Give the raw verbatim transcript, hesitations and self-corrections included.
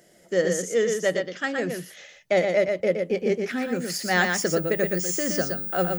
this is that it kind of it, it, it, it kind of smacks of a bit of a schism of